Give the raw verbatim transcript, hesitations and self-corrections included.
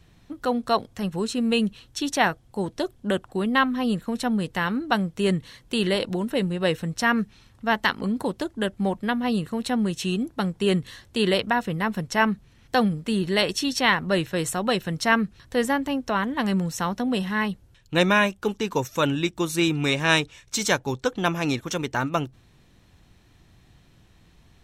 Công cộng Thành phố Hồ Chí Minh chi trả cổ tức đợt cuối năm hai nghìn không trăm mười tám bằng tiền tỷ lệ bốn phẩy mười bảy phần trăm và tạm ứng cổ tức đợt một năm hai nghìn không trăm mười chín bằng tiền tỷ lệ ba phẩy năm phần trăm. Tổng tỷ lệ chi trả bảy phẩy sáu mươi bảy phần trăm, thời gian thanh toán là ngày sáu tháng mười hai. Ngày mai, công ty cổ phần Licoji mười hai chi trả cổ tức năm hai nghìn không trăm mười tám bằng